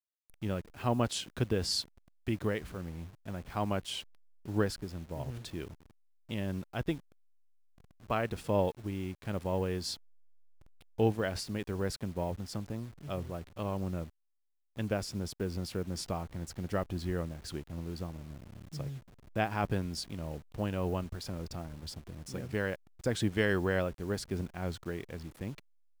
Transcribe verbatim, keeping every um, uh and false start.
you know, like how much could this be great for me, and like how much risk is involved mm-hmm. too. And I think by default we kind of always overestimate the risk involved in something mm-hmm. of like, oh, I'm gonna invest in this business or in this stock and it's gonna drop to zero next week. I'm gonna lose all my money. And it's mm-hmm. like that happens, you know, zero point zero one percent of the time or something. It's like yeah. very, it's actually very rare. Like the risk isn't as great as you think.